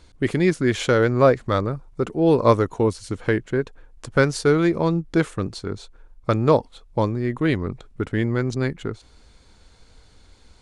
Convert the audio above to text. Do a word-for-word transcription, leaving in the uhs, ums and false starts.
We can easily show in like manner that all other causes of hatred depend solely on differences, and not on the agreement between men's natures.